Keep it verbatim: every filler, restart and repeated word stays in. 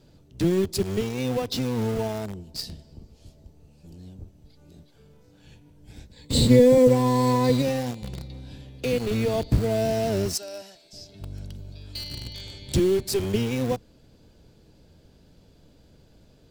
Do to me what you want. Here I am in your presence. Do to me what